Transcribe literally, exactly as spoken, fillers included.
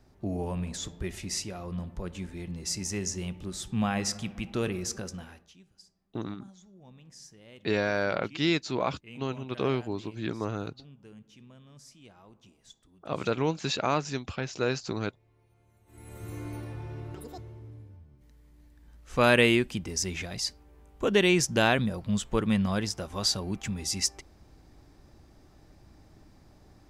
O homem superficial não pode ver nesses exemplos mais que pitorescas narrativas. Und Mas o homem sério er geht so achthundert, neunhundert Euro, so wie immer halt. Aber da lohnt sich Asien Preis-Leistung halt. Farei o que desejais. Podereis dar-me alguns pormenores da vossa última existência.